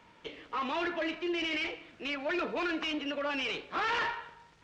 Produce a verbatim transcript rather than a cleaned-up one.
ఆ మామిడి పళ్ళు ఇచ్చింది నేనే, నీ ఒళ్ళు హోనం చేయించింది కూడా నేనే.